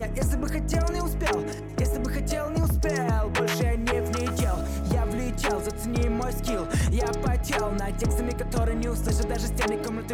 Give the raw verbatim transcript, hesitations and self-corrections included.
Если бы хотел, не успел, если бы хотел, не успел. Больше я не влетел, я влетел, зацени мой скилл. Я потел над текстами, которые не услышат даже стены комнаты.